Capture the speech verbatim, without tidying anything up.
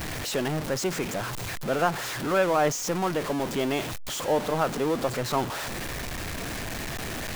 acciones específicas, ¿verdad? Luego a ese molde, como tiene otros atributos que son